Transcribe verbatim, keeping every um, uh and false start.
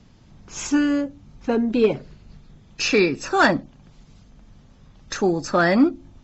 思分辨，尺寸，储存。